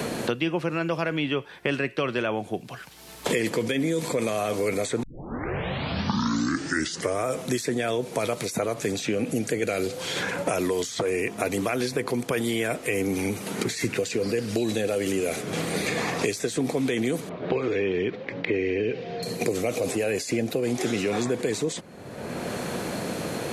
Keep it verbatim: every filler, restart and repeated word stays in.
Don Diego Fernando Jaramillo, el rector de la von Humboldt. El convenio con la Gobernación está diseñado para prestar atención integral a los eh, animales de compañía en pues, situación de vulnerabilidad. Este es un convenio por, eh, que, por una cuantía de ciento veinte millones de pesos.